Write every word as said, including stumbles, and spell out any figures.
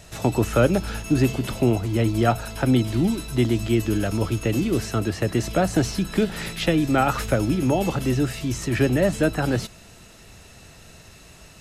francophone. Nous écouterons Yahya Hamidou, délégué de la Mauritanie au sein de cet espace, ainsi que Shaima Arfaoui, membre des offices jeunesse internationaux.